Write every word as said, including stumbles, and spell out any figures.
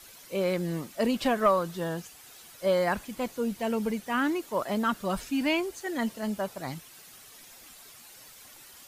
Eh, Richard Rogers, eh, architetto italo-britannico, è nato a Firenze nel millenovecentotrentatré.